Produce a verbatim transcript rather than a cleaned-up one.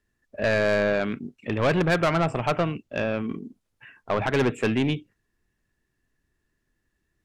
آم، الهوايات اللي بحب اعملها صراحه، آم، او الحاجه اللي بتسليني،